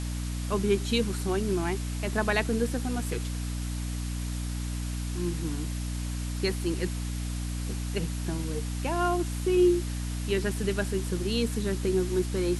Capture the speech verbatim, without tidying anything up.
objetivo, sonho, não é? É trabalhar com a indústria farmacêutica. Uhum. E assim, é, é tão legal, sim. E eu já estudei bastante sobre isso, já tenho alguma experiência